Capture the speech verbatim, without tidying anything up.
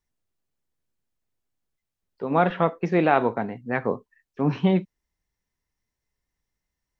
তোমার সবকিছুই লাভ ওখানে, দেখো। তুমি